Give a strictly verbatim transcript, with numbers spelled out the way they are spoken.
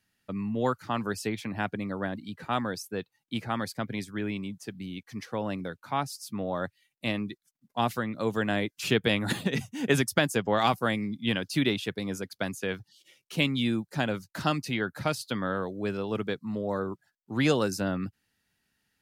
a more conversation happening around e-commerce, that e-commerce companies really need to be controlling their costs more, and offering overnight shipping is expensive, or offering, you know, two-day shipping is expensive. Can you kind of come to your customer with a little bit more realism